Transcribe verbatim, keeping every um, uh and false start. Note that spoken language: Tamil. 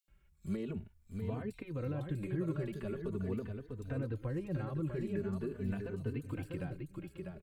மேலும் வாழ்க்கை வரலாற்று நிகழ்வுகளை கலப்பது மூலம் தனது பழைய நாவல்களில் இருந்து நகர்ந்ததை குறிக்கிறார் குறிக்கிறார்